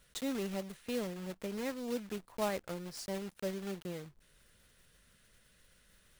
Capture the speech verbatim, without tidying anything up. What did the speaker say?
Toomey had the feeling that they never would be quite on the same footing again.